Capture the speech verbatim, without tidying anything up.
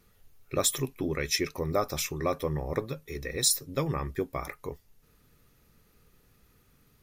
La struttura è circondata sul lato nord ed est da un ampio parco.